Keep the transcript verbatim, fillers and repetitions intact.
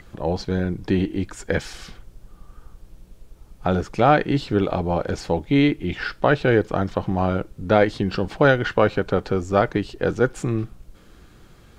Auswählen D X F. Alles klar, ich will aber S V G. Ich speichere jetzt einfach mal. Da ich ihn schon vorher gespeichert hatte, sage ich ersetzen.